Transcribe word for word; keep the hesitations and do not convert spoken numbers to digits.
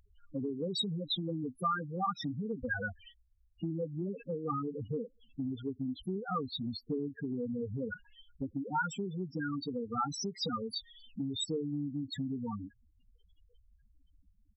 Although Wilson had surrendered five walks and hit a batter, he had yet allowed a hit. He was within three outs in his third career no-hitter. But the Astros were down to their last six outs and were still moving two to one.